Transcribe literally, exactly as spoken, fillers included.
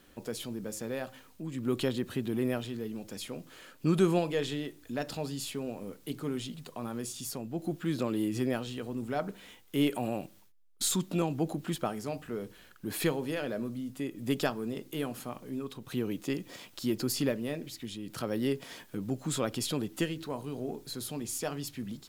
des bas salaires ou du blocage des prix de l'énergie et de l'alimentation. Nous devons engager la transition euh, écologique en investissant beaucoup plus dans les énergies renouvelables et en soutenant beaucoup plus, par exemple, le ferroviaire et la mobilité décarbonée. Et enfin, une autre priorité qui est aussi la mienne, puisque j'ai travaillé beaucoup sur la question des territoires ruraux, ce sont les services publics.